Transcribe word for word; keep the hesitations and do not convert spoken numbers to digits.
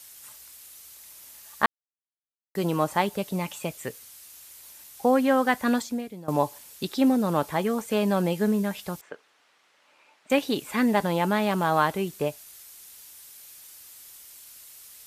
秋にも最適な季節。紅葉が楽しめるのも生き物の多様性の恵みの一つ。ぜひ三田の山々を歩いて